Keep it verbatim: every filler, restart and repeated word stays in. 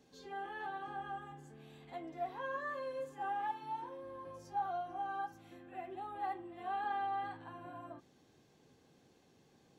And the highest highest hopes run run out.